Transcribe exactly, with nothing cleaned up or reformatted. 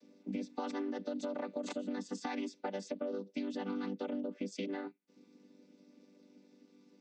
Disposen de tots els recursos necessaris per a ser productius en un entorn d'oficina.